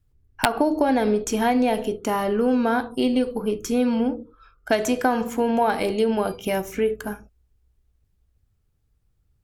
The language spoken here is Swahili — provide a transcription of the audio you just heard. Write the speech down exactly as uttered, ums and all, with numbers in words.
Hakukuwa na mitihani ya kitaaluma ili kuhitimu katika mfumo wa elimu wa Kiafrika.